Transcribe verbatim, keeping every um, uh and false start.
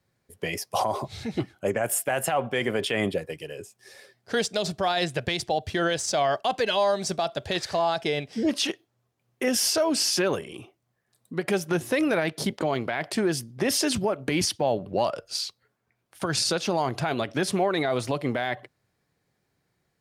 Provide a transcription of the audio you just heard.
baseball. Like that's that's how big of a change I think it is. Chris, no surprise, the baseball purists are up in arms about the pitch clock, and which is so silly because the thing that I keep going back to is this is what baseball was for such a long time. Like this morning, I was looking back